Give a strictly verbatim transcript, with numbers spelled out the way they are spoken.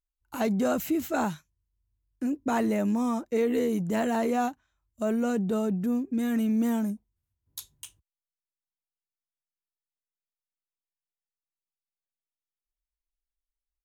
Àjọ FIFA ń palẹ̀mọ́ Eré ìdárayá ọlọ́dọọdún mẹ́rin-mẹ́rin